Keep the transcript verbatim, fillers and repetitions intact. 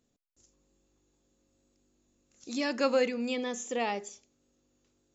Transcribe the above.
я говорю мне насрать